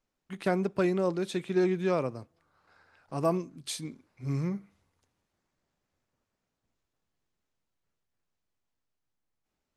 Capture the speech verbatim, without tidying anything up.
kendi payını alıyor, çekiliyor gidiyor aradan. Adam için hı hı.